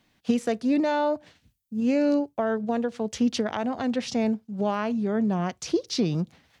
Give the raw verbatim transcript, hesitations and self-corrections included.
He's like, you know, you are a wonderful teacher. I don't understand why you're not teaching